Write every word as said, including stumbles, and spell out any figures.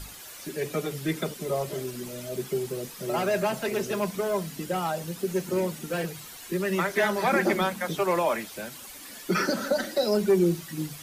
Sì, è stato sdecatturato, ha ricevuto la scala. Vabbè, basta che siamo pronti, dai, mettete pronti, dai. Prima iniziamo. Manca, guarda che manca solo Loris, eh.